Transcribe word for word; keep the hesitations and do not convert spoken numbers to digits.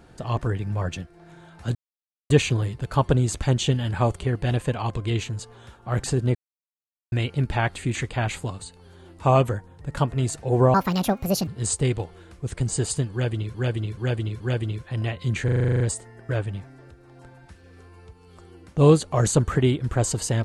operating margin. Additionally, the company's pension and healthcare benefit obligations are significant and may impact future cash flows. However, the company's overall financial position is stable, with consistent revenue, revenue, revenue, revenue, and net interest revenue. Those are some pretty impressive samples.